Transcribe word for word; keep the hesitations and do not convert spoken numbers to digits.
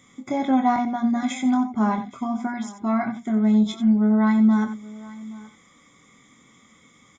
The Roraima National Park covers part of the range in Roraima.